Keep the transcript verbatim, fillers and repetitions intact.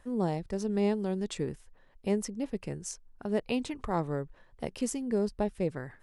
in life does a man learn the truth and significance of that ancient proverb that kissing goes by favor.